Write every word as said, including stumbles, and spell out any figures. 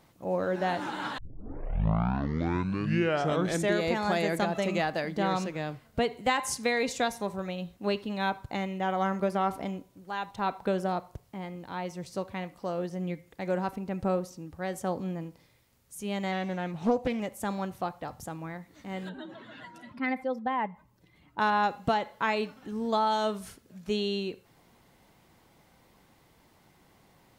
or that yeah, some or N B A player got together dumb. years ago. But that's very stressful for me, waking up and that alarm goes off and laptop goes up and eyes are still kind of closed, and you're, I go to Huffington Post and Perez Hilton and C N N, and I'm hoping that someone fucked up somewhere, and it kind of feels bad. Uh, but I love the